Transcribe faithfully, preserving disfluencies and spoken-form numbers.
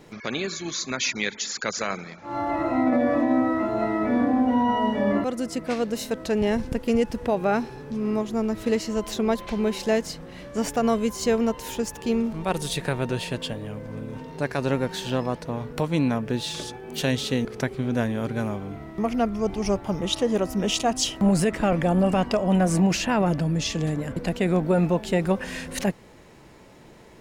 Pan Jezus na śmierć skazany. Bardzo ciekawe doświadczenie, takie nietypowe. Można na chwilę się zatrzymać, pomyśleć, zastanowić się nad wszystkim. Bardzo ciekawe doświadczenie. Taka droga krzyżowa to powinna być częściej w takim wydaniu organowym. Można było dużo pomyśleć, rozmyślać. Muzyka organowa to ona zmuszała do myślenia i takiego głębokiego w takim